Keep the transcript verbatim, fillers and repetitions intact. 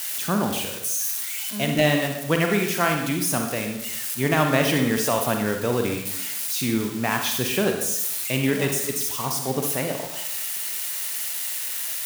tonal shifts. Mm-hmm. And then whenever you try and do something, you're now measuring yourself on your ability to match the shoulds. And you're, it's, it's possible to fail.